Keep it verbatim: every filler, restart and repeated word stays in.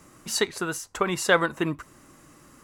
twenty-sixth to the twenty-seventh in